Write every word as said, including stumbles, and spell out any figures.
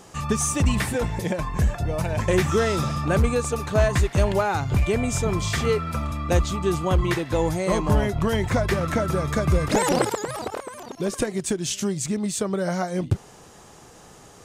The city feel. Yeah, go ahead. Hey, Green, let me get some classic N Y. Give me some shit that you just want me to go ham oh, Green, on. Green, cut that, cut that, cut that, cut that. Let's take it to the streets. Give me some of that hot imp.